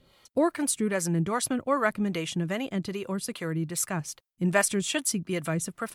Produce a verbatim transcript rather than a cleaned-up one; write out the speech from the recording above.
or construed as an endorsement or recommendation of any entity or security discussed. Investors should seek the advice of professionals.